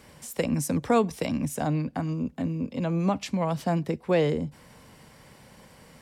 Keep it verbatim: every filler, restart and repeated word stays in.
things and probe things and, and, and in a much more authentic way.